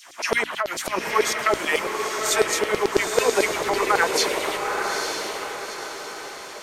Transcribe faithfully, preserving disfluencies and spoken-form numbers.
Twin Towers on voice coding says we will be building on that.